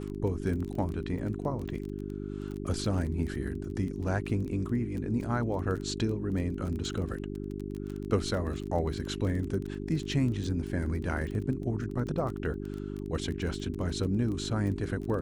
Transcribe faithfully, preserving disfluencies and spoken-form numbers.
both in quantity and quality, a sign, he feared, that the lacking ingredient in the eye water still remained undiscovered, though Sowers always explained that these changes in the family diet had been ordered by the doctor or suggested by some new scientific work